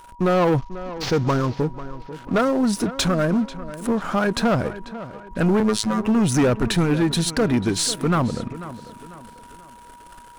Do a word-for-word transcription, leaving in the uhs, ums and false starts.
"Now," said my uncle, "now is the time for high tide, and we must not lose the opportunity to study this phenomenon."